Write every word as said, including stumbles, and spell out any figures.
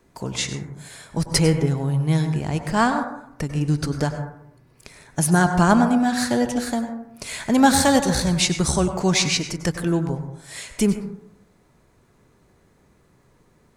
כלשהו, או תדר או אנרגיה. העיקר, תגידו תודה. אז מה הפעם אני מאחלת לכם? אני מאחלת לכם שבכל קושי שתתקלו בו,